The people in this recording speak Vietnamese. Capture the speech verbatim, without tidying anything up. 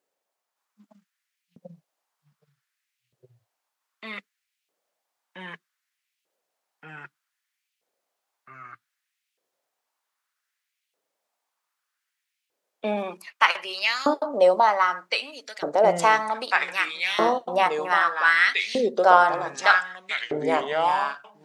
À. À. À. À. Ừm, tại vì nhá, nếu mà làm tĩnh thì tôi cảm thấy là Trang nó bị nhạt nhạt nhòa quá. Còn động nhạt nhòa